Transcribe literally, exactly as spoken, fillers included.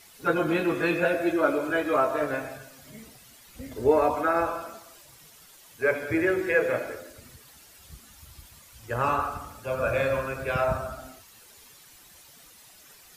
इसका जो मेन उद्देश्य है कि जो अलुमनाई जो आते हैं वो अपना जो एक्सपीरियंस शेयर करते हैं, यहाँ जब रहे उन्होंने क्या